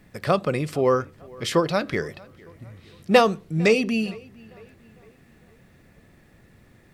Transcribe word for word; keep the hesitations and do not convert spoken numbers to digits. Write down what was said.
the company for a short time period. Now, maybe